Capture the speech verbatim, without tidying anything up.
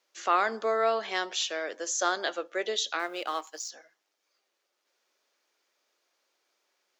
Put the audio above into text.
Farnborough, Hampshire, the son of a British Army officer.